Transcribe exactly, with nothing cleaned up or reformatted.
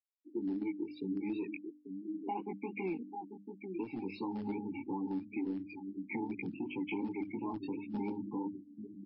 when we make with some music. That would be good. That would be good. This is a song named for Family Feelings, and we can teach our gender good artist named for